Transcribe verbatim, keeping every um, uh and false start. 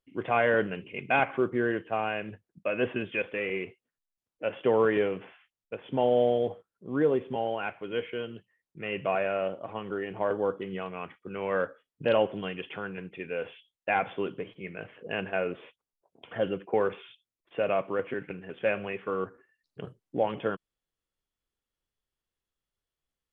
retired and then came back for a period of time. But this is just a, a story of a small, really small acquisition made by a, a hungry and hardworking young entrepreneur that ultimately just turned into this absolute behemoth, and has, has of course, set up Richard and his family for, you know, long-term